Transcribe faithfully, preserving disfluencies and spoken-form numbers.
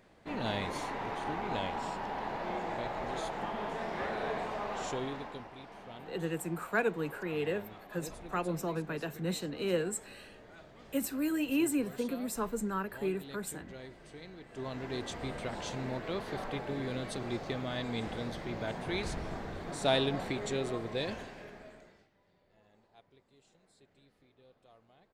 Very nice. It's really nice. If I can just show you the complete front. That it's incredibly creative, because problem solving by definition is. It's really easy to think of yourself as not a creative person. Drive train with two hundred H P traction motor, fifty-two units of lithium-ion maintenance-free batteries, silent features over there, and application city feeder tarmac.